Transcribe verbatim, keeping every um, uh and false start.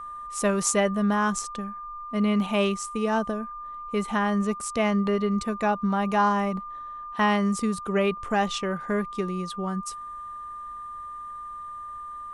So said the master, and in haste the other, his hands extended and took up my guide, hands whose great pressure Hercules once